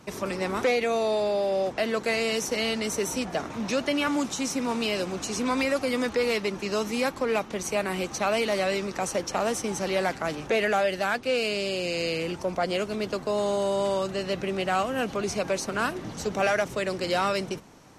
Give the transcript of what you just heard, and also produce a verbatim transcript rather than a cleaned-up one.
Y demás, pero es lo que se necesita. Yo tenía muchísimo miedo, muchísimo miedo que yo me pegué veintidós días con las persianas echadas y la llave de mi casa echada sin salir a la calle. Pero la verdad que el compañero que me tocó desde primera hora, el policía personal, sus palabras fueron que llevaba veintidós